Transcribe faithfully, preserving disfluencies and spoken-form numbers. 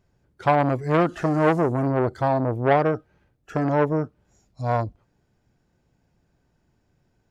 column of air turn over? When will a column of water turn over? Uh,